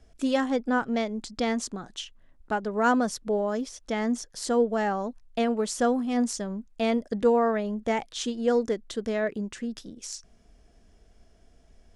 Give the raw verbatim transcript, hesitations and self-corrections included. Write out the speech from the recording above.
Thea had not meant to dance much, but the Ramos boys danced so well and were so handsome and adoring that she yielded to their entreaties.